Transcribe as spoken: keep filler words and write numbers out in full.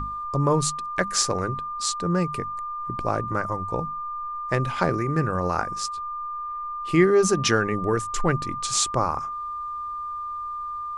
"A most excellent stomachic," replied my uncle, "and highly mineralized. Here is a journey worth twenty to Spa."